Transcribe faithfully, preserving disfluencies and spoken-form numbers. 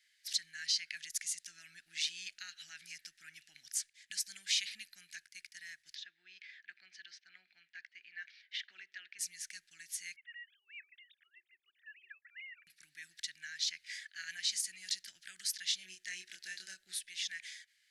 z přednášek a vždycky si to velmi užijí a hlavně je to pro ně pomoc. Dostanou všechny kontakty, které potřebují, dokonce dostanou kontakty i na školitelky z městské policie v průběhu přednášek a naši seniori to opravdu strašně vítají, proto je to tak úspěšné.